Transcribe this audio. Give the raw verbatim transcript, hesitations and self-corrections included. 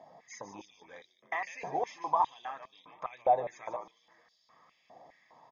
संगीन हो गए। ऐसे होशरुबा हालात में ताजदार रिसाला